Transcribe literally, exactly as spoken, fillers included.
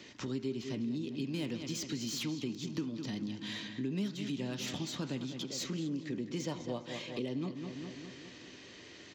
Pour aider les familles et met à leur disposition des guides de montagne. Le maire du village, François Balic, souligne que le désarroi et la non...